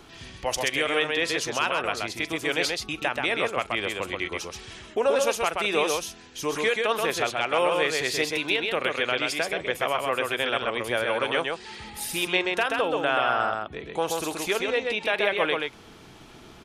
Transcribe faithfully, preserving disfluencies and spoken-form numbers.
Posteriormente se sumaron las instituciones y también los partidos políticos. Uno de esos partidos surgió entonces al calor de ese sentimiento regionalista que empezaba a florecer en la provincia de Logroño, cimentando una construcción identitaria colectiva.